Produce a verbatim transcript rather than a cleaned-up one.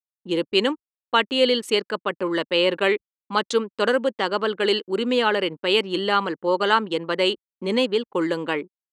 இருப்பினும், பட்டியலில் சேர்க்கப்பட்டுள்ள பெயர்கள் மற்றும் தொடர்புத் தகவல்களில் உரிமையாளரின் பெயர் இல்லாமல் போகலாம் என்பதை நினைவில் கொள்ளுங்கள்.